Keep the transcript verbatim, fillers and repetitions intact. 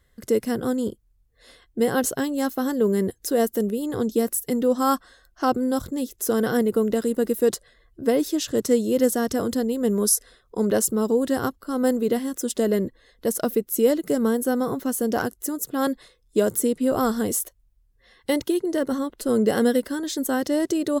sagte Kan'oni. Mehr als ein Jahr Verhandlungen, zuerst in Wien und jetzt in Doha, haben noch nicht zu einer Einigung darüber geführt, welche Schritte jede Seite unternehmen muss, um das marode Abkommen wiederherzustellen, das offiziell Gemeinsamer Umfassender Aktionsplan J C P O A heißt. Entgegen der Behauptung der amerikanischen Seite, die Doha